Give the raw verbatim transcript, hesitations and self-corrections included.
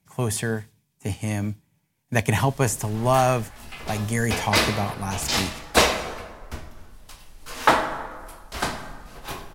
closer to him, that can help us to love like Gary talked about last week.